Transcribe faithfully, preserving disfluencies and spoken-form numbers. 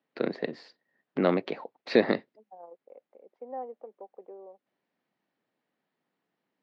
Entonces, no me quejo. Ah, okey, okey. Sí, no, yo tampoco, yo